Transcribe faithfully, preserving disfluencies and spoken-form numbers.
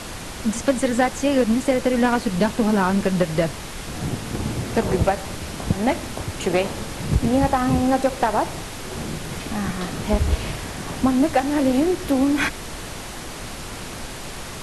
Диспансеризация гырны сәрәтер үләға сүрдәк туғалаған кірдірді. Тұрбик бар. Аннар, чүгей. Миңа таңыңа жоқта бар. Маннык аналийін туын.